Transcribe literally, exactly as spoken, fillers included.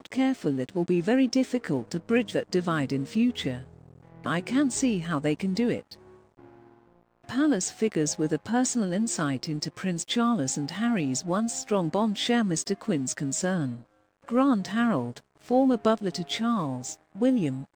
careful, it will be very difficult to bridge that divide in future. I can see how they can do it. Palace figures with a personal insight into Prince Charles and Harry's once strong bond share Mister Quin's concern. Grant Harold, former butler to Charles, William,